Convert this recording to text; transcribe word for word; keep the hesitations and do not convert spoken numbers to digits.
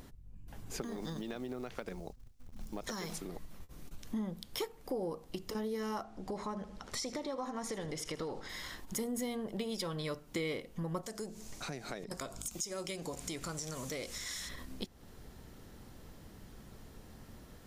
その南の中でもまた別の、はい、うん、結構イタリア語は私イタリア語話せるんですけど、全然リージョンによってもう全くなんか違う言語っていう感じなので、